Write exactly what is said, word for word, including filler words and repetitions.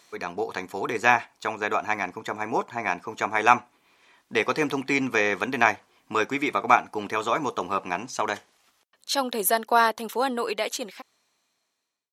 với Đảng bộ thành phố đề ra trong giai đoạn hai nghìn không trăm hai mươi mốt đến hai nghìn không trăm hai mươi lăm. Để có thêm thông tin về vấn đề này, mời quý vị và các bạn cùng theo dõi một tổng hợp ngắn sau đây. Trong thời gian qua, thành phố Hà Nội đã triển khai